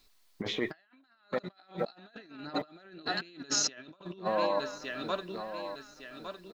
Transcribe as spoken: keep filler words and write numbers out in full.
ماشي. هبقى هبقى مرن هبقى مرن اوكي، بس يعني برضو ايه، بس يعني برضو ايه، بس يعني برضو